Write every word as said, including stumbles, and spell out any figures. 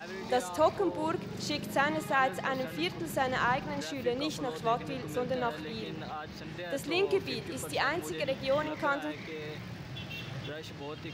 Das Toggenburg schickt seinerseits einen Viertel seiner eigenen Schüler nicht nach Schwattwil, sondern nach Biel. Das Linkgebiet ist die einzige Region im Kanton